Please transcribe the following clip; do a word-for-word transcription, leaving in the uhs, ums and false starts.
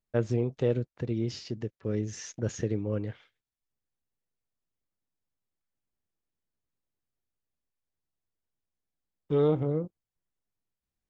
Brasil inteiro triste depois da cerimônia. Uhum.